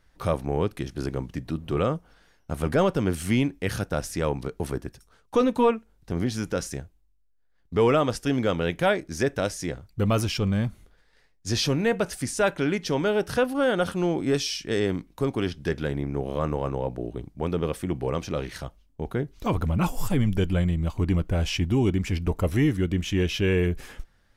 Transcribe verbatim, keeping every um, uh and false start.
קרב מאוד, כי יש בזה גם בדידות גדולה, אבל גם אתה מבין איך התעשייה עובדת. קודם כל, אתה מבין שזה תעשייה. בעולם הסטרימינג האמריקאי, זה תעשייה. במה זה שונה? זה שונה בתפיסה הכללית שאומרת, חבר'ה, אנחנו, יש, קודם כל יש דדליינים נורא נורא נורא ברורים. בואו נדבר אפילו בעולם של עריכה, אוקיי? טוב, גם אנחנו חיים עם דדליינים, אנחנו יודעים מתי השידור, יודעים שיש דוק אביב, יודעים שיש